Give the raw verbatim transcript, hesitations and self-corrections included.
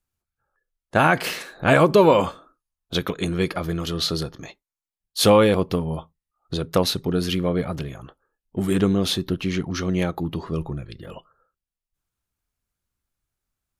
Tak, a je hotovo, řekl Invík a vynořil se ze tmy. Co je hotovo? Zeptal se podezřívavě Adrian. Uvědomil si totiž, že už ho nějakou tu chvilku neviděl.